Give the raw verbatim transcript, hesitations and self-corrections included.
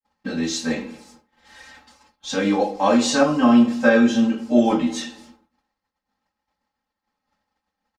of this thing. So your I S O nine thousand audit